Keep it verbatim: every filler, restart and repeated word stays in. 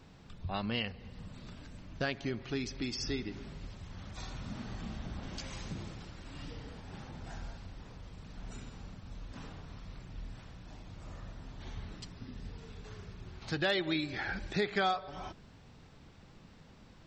Amen. Thank you, and please be seated. Today we pick up